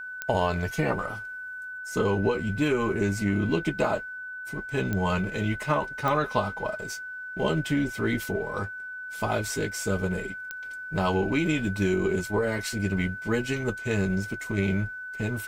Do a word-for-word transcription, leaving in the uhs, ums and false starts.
on the camera. So what you do is you look at dot for pin one and you count counterclockwise. One, two, three, four, five, six, seven, eight. Now what we need to do is we're actually going to be bridging the pins between pin